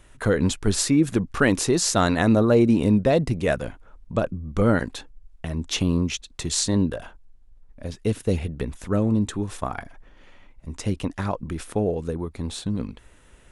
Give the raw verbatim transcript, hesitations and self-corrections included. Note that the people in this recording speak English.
Curtains perceived the prince, his son, and the lady in bed together, but burnt and changed to cinder, as if they had been thrown into a fire and taken out before they were consumed.